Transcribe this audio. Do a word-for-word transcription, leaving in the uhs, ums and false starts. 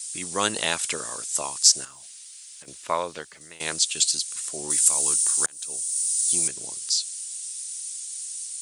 We run after our thoughts now and follow their commands just as before we followed parental human ones.